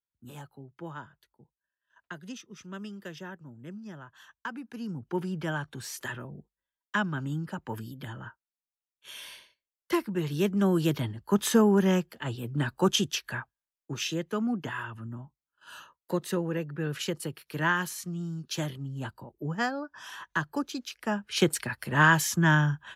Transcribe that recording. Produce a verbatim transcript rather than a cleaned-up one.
nějakou pohádku. A když už maminka žádnou neměla, aby prý mu povídala tu starou. A maminka povídala. Tak byl jednou jeden kocourek a jedna kočička. Už je tomu dávno. Kocourek byl všecek krásný, černý jako uhel a kočička všecka krásná,